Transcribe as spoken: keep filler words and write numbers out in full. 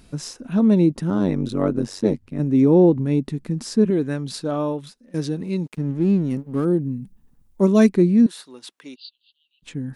How many times are the sick and the old made to consider themselves as an inconvenient burden, or like a useless piece of furniture?